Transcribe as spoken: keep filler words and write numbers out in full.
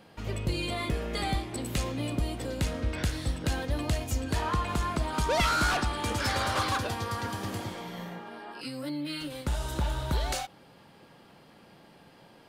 You and me.